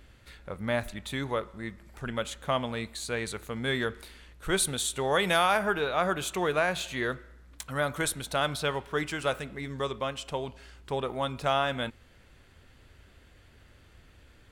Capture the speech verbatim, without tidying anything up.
of Matthew two, what we pretty much commonly say is a familiar Christmas story. Now, I heard a, I heard a story last year around Christmas time. Several preachers, I think even Brother Bunch told told it one time, and